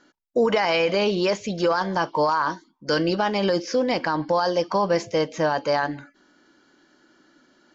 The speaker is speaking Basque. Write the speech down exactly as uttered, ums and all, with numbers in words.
Hura ere ihesi joandakoa, Donibane Lohizune kanpoaldeko beste etxe batean.